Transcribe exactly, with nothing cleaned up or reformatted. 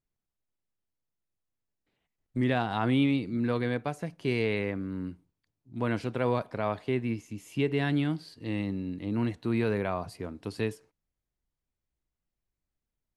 Mira, a mí lo que me pasa es que, mm, bueno, yo traba- trabajé diecisiete años en, en un estudio de grabación. Entonces,